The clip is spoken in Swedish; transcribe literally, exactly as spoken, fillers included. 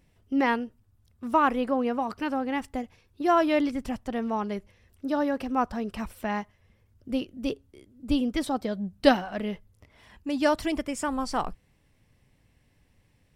Men varje gång jag vaknar dagen efter, ja, jag är lite tröttare än vanligt. Ja, jag kan bara ta en kaffe. Det, det, det är inte så att jag dör. Men jag tror inte att det är samma sak.